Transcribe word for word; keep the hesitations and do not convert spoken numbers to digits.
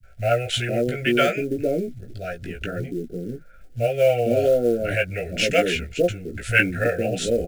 "I will see what can be done," replied the attorney, "although I had no instructions to defend her also."